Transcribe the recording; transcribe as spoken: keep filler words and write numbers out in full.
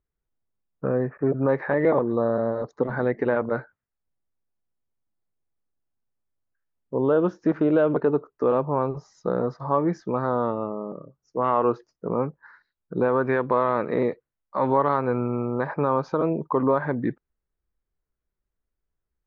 طيب في دماغك حاجة ولا اقترح عليك لعبة؟ والله بصي، في لعبة كده كنت بلعبها مع ناس صحابي، اسمها اسمها عروستي. تمام. اللعبة دي عبارة عن ايه؟ عبارة عن ان احنا مثلا كل واحد بيبقى